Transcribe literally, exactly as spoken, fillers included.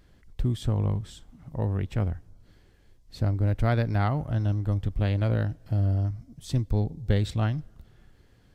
two solos over each other. So I'm going to try that now, and I'm going to play another uh, simple bass line.